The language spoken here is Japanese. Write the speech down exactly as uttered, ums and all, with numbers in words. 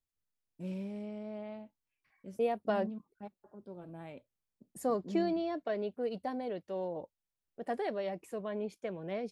えー、でやっぱ何も変えたことがない。そう、急にやっぱ肉炒めると、うん、例えば焼きそばにしてもね、